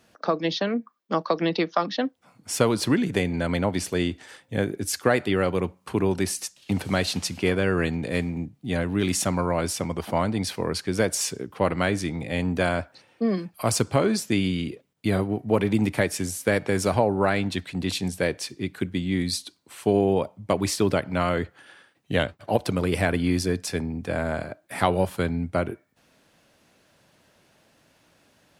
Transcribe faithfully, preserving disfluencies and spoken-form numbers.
cognition or cognitive function. So it's really then, I mean, obviously, you know, it's great that you're able to put all this information together and, and you know, really summarise some of the findings for us, because that's quite amazing. And uh, mm. I suppose the, you know, what it indicates is that there's a whole range of conditions that it could be used for, but we still don't know, you know, optimally how to use it and uh, how often, but... It,